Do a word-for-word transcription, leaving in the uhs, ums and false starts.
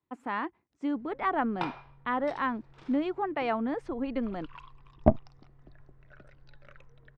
बासआ जोबोद आराममोन आरो आं नै घन्टायावनो सौहैदोंमोन।